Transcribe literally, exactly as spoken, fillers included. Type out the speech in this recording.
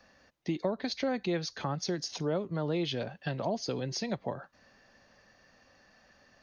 The orchestra gives concerts throughout Malaysia and also in Singapore.